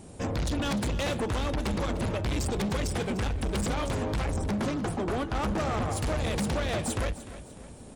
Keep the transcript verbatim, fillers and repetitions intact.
Ever rhyme with the word from the east to the west to the north to the south. Christ is the king, is the one I love. Spread, spread, spread.